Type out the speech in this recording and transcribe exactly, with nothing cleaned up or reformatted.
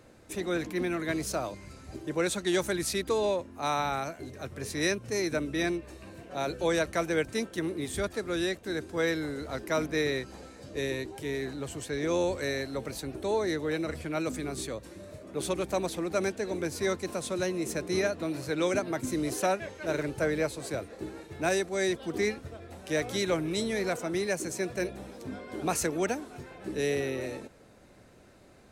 del crimen organizado. Y por eso que yo felicito a, al presidente y también al hoy alcalde Bertín, que inició este proyecto, y después el alcalde eh, que lo sucedió eh, lo presentó y el gobierno regional lo financió. Nosotros estamos absolutamente convencidos que estas son las iniciativas donde se logra maximizar la rentabilidad social. Nadie puede discutir que aquí los niños y las familias se sienten más seguras. Eh,